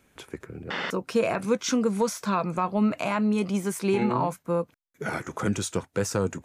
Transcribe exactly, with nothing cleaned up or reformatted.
wickeln. Ja. Okay, er wird schon gewusst haben, warum er mir dieses Leben mhm. aufbürgt. Ja, du könntest doch besser, du